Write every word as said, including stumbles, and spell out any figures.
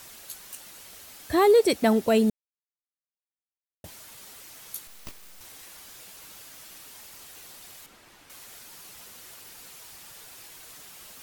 Khalidu ɗan ƙwai ne.